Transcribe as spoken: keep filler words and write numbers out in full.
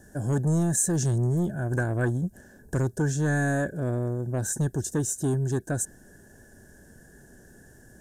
hodně se žení a vdávají, protože vlastně počítají s tím, že ta